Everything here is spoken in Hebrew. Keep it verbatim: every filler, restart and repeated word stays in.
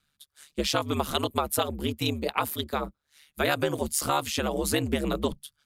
ישב במחנות מעצר בריטיים באפריקה, והיה בין רוצחיו של הרוזן ברנדוט,